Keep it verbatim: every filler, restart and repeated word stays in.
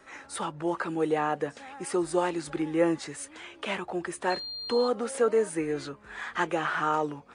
Sua boca molhada e seus olhos brilhantes, quero conquistar todo o seu desejo, agarrá-lo,